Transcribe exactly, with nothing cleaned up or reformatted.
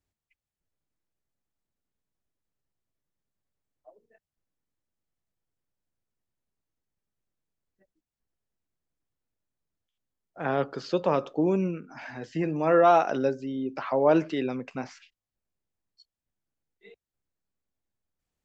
آه، قصته هتكون هذه المرة الذي تحولت إلى مكنسة.